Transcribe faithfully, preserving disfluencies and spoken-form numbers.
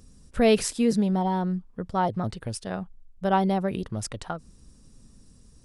"Pray excuse me, madame," replied Monte Cristo, "but I never eat mousquetables."